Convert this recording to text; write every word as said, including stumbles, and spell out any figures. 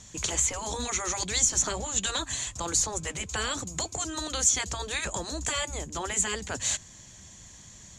est classé orange aujourd'hui, ce sera rouge demain dans le sens des départs. Beaucoup de monde aussi attendu en montagne, dans les Alpes.